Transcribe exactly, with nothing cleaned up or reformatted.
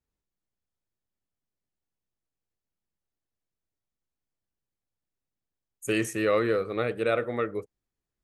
Sí, sí, obvio, eso no se quiere dar como el gusto.